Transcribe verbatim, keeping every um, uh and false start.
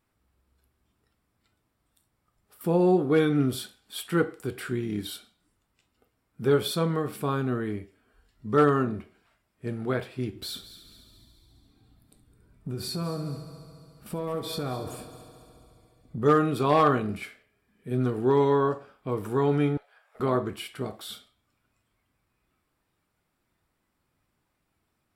Fall winds strip the trees, their summer finery burned in wet heaps. The sun, far south, burns orange in the roar of roaming garbage trucks.